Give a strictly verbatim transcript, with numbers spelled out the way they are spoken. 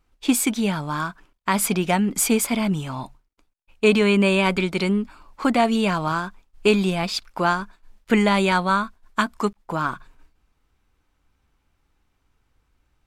히스기야와 아스리감 세 사람이요 에료에네의 아들들은 호다위야와 엘리야십과 블라야와 악굽과